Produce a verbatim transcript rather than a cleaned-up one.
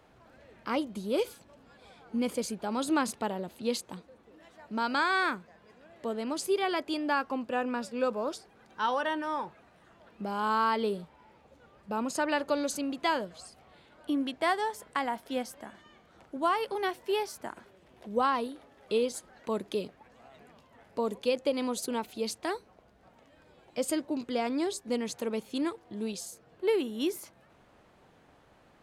¿Hay diez? Necesitamos más para la fiesta. ¡Mamá! ¿Podemos ir a la tienda a comprar más globos? Ahora no. Vale. ¿Vamos a hablar con los invitados? Invitados a la fiesta. ¿Why una fiesta? Why es ¿por qué? ¿Por qué tenemos una fiesta? Es el cumpleaños de nuestro vecino Luis. ¿Luis?